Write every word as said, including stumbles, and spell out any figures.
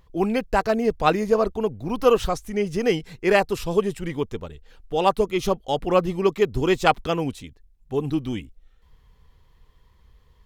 অন্যের টাকা নিয়ে পালিয়ে যাওয়ার কোনও গুরুতর শাস্তি নেই জেনেই এরা এত সহজে চুরি করতে পারে। পলাতক এসব অপরাধীগুলোকে ধরে চাবকানো উচিত। বন্ধু দুই